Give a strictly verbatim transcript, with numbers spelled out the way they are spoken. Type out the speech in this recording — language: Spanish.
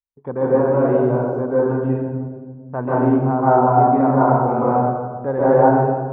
Querer reír, querer vivir, salir a la fiesta a comprar cereales.